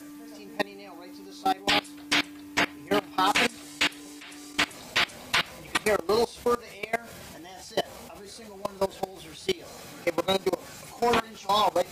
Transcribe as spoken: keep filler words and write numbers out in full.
fifteen penny nail right to the sidewalk. You hear them popping. And you can hear a little spurt of air, and that's it. Every single one of those holes are sealed. Okay, we're going to do a quarter inch all right